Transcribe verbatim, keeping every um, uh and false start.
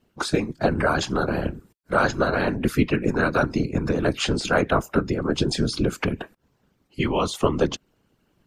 Singh and Raj Narayan. Raj Narayan defeated Indira Gandhi in the elections right after the emergency was lifted. He was from the